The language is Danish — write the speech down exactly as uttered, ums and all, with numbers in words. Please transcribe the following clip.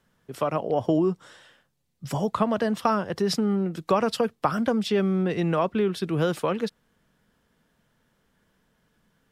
for dig overhovedet. Hvor kommer den fra? Er det sådan godt og trygt barndomshjem, en oplevelse, du havde i folkeskolen?